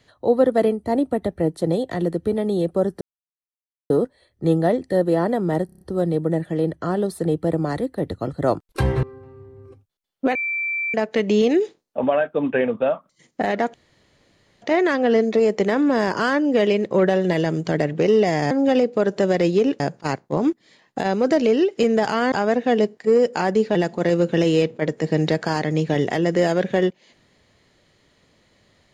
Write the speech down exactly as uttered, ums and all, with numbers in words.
ஒவ்வொருவரின் தனிப்பட்ட பிரச்சினை அல்லது பின்னணியை பொறுத்து நீங்கள் தேவையான மருத்துவ நிபுணர்களின் ஆலோசனை பெறுமாறு கேட்டுக்கொள்கிறோம். டாக்டர் டீன் வணக்கம். ரேணுகா டாக்டர், நாங்கள் இன்றைய தினம் ஆண்களின் உடல் நலம் தொடர்பில் ஆண்களை பொறுத்தவரையில் பார்ப்போம். முதலில் இந்த ஆண் அவர்களுக்கு அதிகள குறைவுகளை ஏற்படுத்துகின்ற காரணிகள் அல்லது அவர்கள்